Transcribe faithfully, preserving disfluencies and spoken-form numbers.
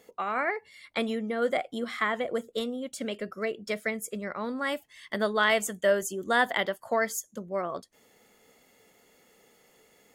are, and you know that you have it within you to make a great difference in your own life and the lives of those you love, and of course, the world.